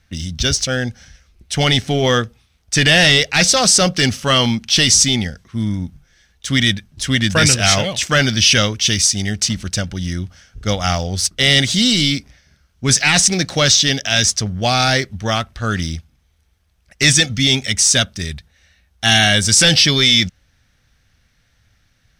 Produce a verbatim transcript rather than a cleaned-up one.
He just turned twenty-four today. I saw something from Chase Senior, who tweeted tweeted friend this out. Show. Friend of the show, Chase Senior, T for Temple U, go Owls. And he was asking the question as to why Brock Purdy isn't being accepted as essentially